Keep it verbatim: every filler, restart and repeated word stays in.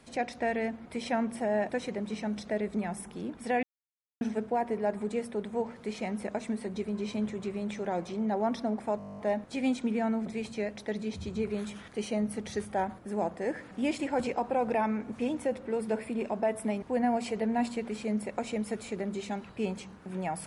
dwadzieścia cztery tysiące sto siedemdziesiąt cztery wnioski. Już wypłaty dla dwudziestu dwóch tysięcy osiemset dziewięćdziesięciu dziewięciu rodzin na łączną kwotę dziewięć milionów dwieście czterdzieści dziewięć tysięcy trzysta złotych. Jeśli chodzi o program pięćset plus, do chwili obecnej wpłynęło siedemnaście tysięcy osiemset siedemdziesiąt pięć wniosków.